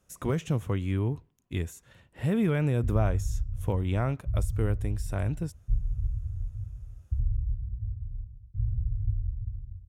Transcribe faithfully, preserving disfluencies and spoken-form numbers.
This question for you is, have you any advice for young aspirating scientists?